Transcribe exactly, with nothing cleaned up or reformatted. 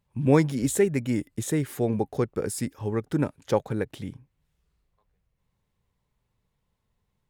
ꯃꯣꯏꯒꯤ ꯏꯁꯩꯗꯒꯤ ꯏꯁꯩ ꯐꯣꯡꯕ ꯈꯣꯠꯄ ꯑꯁꯤ ꯍꯧꯔꯛꯇꯨꯅ ꯆꯥꯎꯈꯠꯂꯛꯂꯤ꯫